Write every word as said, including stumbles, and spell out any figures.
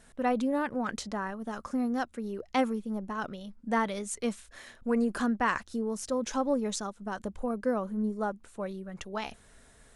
But I do not want to die without clearing up for you everything about me. That is, if, when you come back, you will still trouble yourself about the poor girl whom you loved before you went away."